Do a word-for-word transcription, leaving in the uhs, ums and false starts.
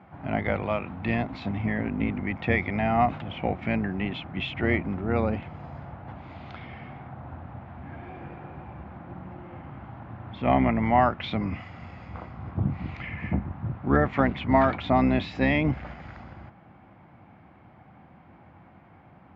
And I got a lot of dents in here that need to be taken out. This whole fender needs to be straightened, really. So I'm going to mark some reference marks on this thing.